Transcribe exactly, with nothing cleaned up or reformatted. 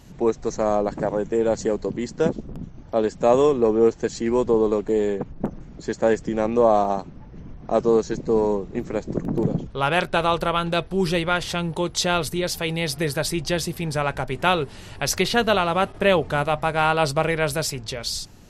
puestos a las carreteras y autopistas, al Estado, lo veo excesivo todo lo que se está destinando a, a todas estas infraestructuras. La Berta, d'altra banda, puja i baixa en cotxe els dies feiners des de Sitges i fins a la capital. Es queixa de l'elevat preu que ha de pagar a les barreres de Sitges.